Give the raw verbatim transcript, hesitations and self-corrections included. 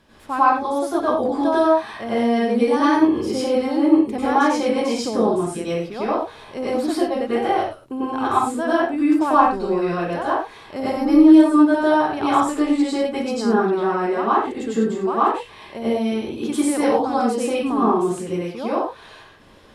Farklı olsa da okulda e, verilen şeylerin, temel şeylerin eşit olması gerekiyor. E, bu sebeple de aslında büyük fark doğuyor arada. E, benim yazımda da bir asgari ücretle geçinen bir aile var, üç çocuğu var. E, ikisi okul öncesi eğitim alması gerekiyor.